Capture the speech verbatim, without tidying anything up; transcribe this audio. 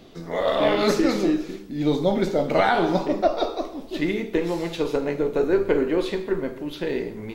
Sí, sí, sí. Y los nombres tan raros, ¿no? Sí, tengo muchas anécdotas de él, pero yo siempre me puse mi